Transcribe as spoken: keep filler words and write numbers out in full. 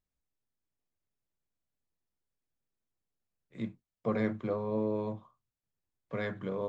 Y por ejemplo, por ejemplo,